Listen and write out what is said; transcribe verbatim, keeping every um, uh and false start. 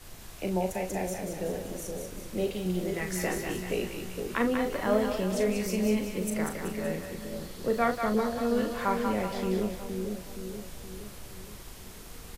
and multitasking abilities, making me the next M V P. I mean, if the L A Kings are using it, it's got to be good. With our promo code, Hockey I Q,